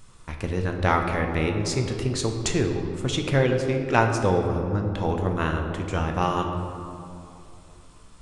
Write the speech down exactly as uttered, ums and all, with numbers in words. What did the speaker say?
Jacketed and dark-haired maiden seemed to think so too, for she carelessly glanced over him and told her man to drive on.